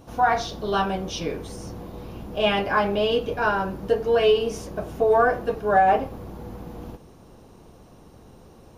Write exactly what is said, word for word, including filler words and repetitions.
fresh lemon juice. And I made um, the glaze for the bread.